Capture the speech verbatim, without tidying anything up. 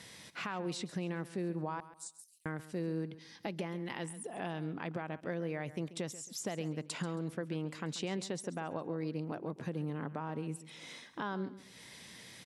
how we should clean our food, why our food. Again, as um, I brought up earlier, I think just setting the tone for being conscientious about what we're eating, what we're putting in our bodies. Um,